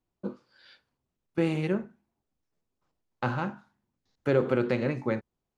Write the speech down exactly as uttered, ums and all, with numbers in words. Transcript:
pero, ajá, pero, pero tengan en cuenta.